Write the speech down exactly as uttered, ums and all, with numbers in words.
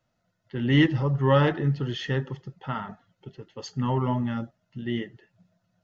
The lead had dried into the shape of the pan, but it was no longer lead.